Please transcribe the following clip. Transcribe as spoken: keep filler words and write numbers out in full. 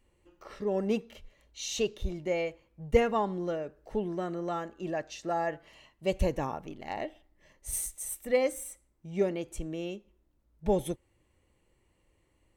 kronik şekilde devamlı kullanılan ilaçlar ve tedaviler, stres yönetimi bozuk.